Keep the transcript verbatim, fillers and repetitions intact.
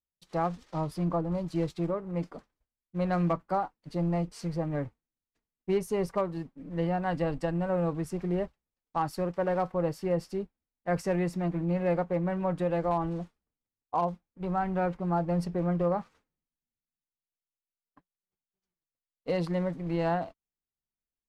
Staff housing colony GST road మీకు मीनमबक्का Chennai six hundred. Fees से इसका ले जाना जनरल और ओबीसी के लिए पाँच सौ रुपये लगेगा। For S C S T ex service में नहीं रहेगा। पेमेंट मोड जो रहेगा ऑनलाइन ऑफ डिमांड ड्राफ्ट के माध्यम से पेमेंट होगा। एज लिमिट दिया है